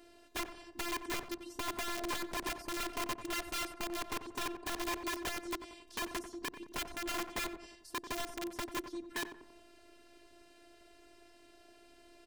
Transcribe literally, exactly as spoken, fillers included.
Dans la flotte depuis cinq ans, on a un commerçant qui a la face comme la capitale, comme la pièce Verdi, qui officie depuis quatre ans dans le club, ce qui rassemble cette équipe.